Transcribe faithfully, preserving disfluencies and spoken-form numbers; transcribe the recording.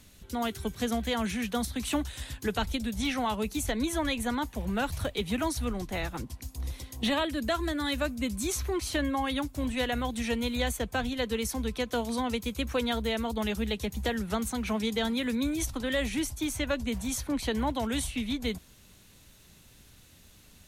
Être présenté à un juge d'instruction. Le parquet de Dijon a requis sa mise en examen pour meurtre et violence volontaire. Gérald Darmanin évoque des dysfonctionnements ayant conduit à la mort du jeune Elias à Paris. L'adolescent de quatorze ans avait été poignardé à mort dans les rues de la capitale le vingt-cinq janvier dernier. Le ministre de la Justice évoque des dysfonctionnements dans le suivi des